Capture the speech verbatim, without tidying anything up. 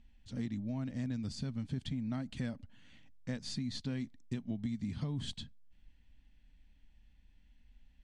eighty-one, and in the seven fifteen nightcap at C-State, it will be the host